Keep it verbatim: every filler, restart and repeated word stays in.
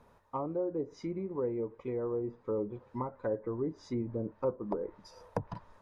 Under the City Rail ClearRace project, MacArthur received an upgrade.